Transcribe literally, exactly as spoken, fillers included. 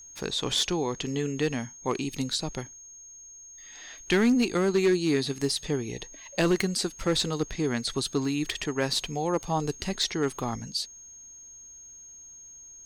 office or store to noon dinner or evening supper. During the earlier years of this period, elegance of personal appearance was believed to rest more upon the texture of garments